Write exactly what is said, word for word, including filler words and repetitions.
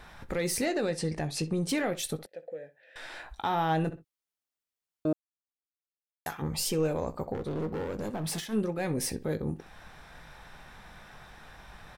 происследовать или там сегментировать что-то такое, а там C-левела какого-то другого, да, там совершенно другая мысль, поэтому...